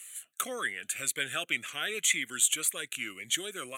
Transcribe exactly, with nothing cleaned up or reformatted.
Corient has been helping high achievers just like you enjoy their life